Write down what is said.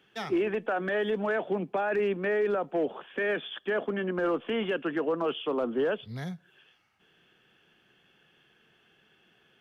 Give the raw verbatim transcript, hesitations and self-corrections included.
Ήδη τα μέλη μου έχουν πάρει email από χθες και έχουν ενημερωθεί για το γεγονός της Ολλανδίας. Ναι.